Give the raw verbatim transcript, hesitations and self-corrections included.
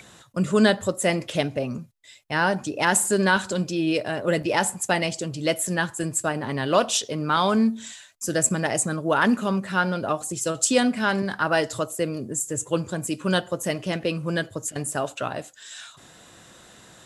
und hundert Prozent Camping. Ja, die erste Nacht und die, oder die ersten zwei Nächte und die letzte Nacht sind zwar in einer Lodge in Mauen, sodass man da erstmal in Ruhe ankommen kann und auch sich sortieren kann, aber trotzdem ist das Grundprinzip hundert Prozent Camping, hundert Prozent Self-Drive.